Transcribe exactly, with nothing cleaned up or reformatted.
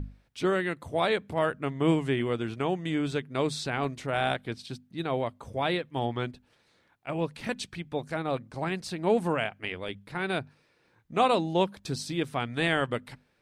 during a quiet part in a movie where there's no music, no soundtrack, it's just, you know, a quiet moment, I will catch people kind of glancing over at me, like kind of not a look to see if I'm there, but